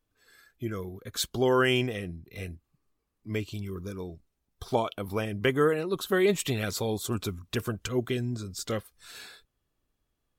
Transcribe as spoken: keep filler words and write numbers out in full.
you know, exploring and, and making your little plot of land bigger. And it looks very interesting. It has all sorts of different tokens and stuff